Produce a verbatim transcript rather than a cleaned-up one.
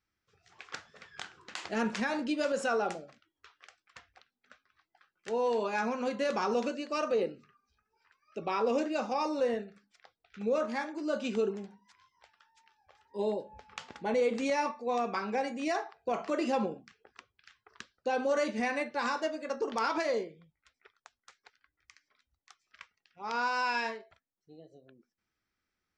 এখন ফ্যান কিভাবে চালামো? ও এখন হইতে ভালো করে করবেন তো ভালো করে হলেন মোর ফ্যানগুলো কি করবো? ও মানে এই দিয়া বাঙ্গারি দিয়া কটকটি খামো তাই মোর এই ফ্যানের টাহা দেবে কেটা তোর বাপ হে? হাই ঠিক আছে।